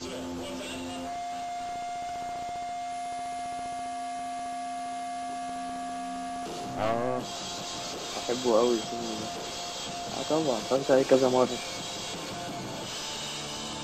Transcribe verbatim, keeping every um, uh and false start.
اه بحبه قوي الفيلم ده. اه طبعا فرنسا اي كذا مرة.